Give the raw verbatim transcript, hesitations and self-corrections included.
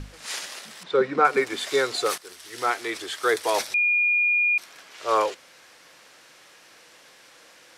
So you might need to skin something. You might need to scrape off. Uh,